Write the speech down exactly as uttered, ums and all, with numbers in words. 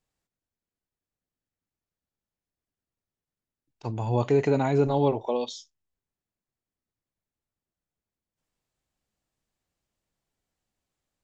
طب ما هو كده كده انا عايز انور وخلاص.